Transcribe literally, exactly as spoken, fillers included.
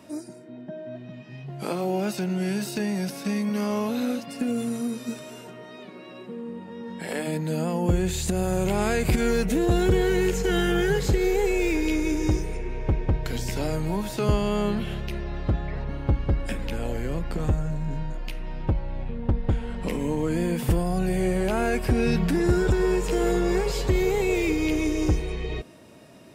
I wasn't missing a thing, no I do. And I wish that I could build a time machine, 'cause time moves on, and now you're gone. Oh, if only I could build a time machine.